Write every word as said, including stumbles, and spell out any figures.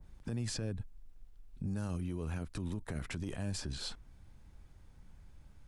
Then he said, "Now you will have to look after the asses."